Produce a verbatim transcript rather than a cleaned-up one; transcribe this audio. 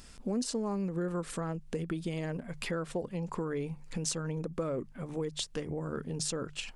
Once along the riverfront, they began a careful inquiry concerning the boat of which they were in search.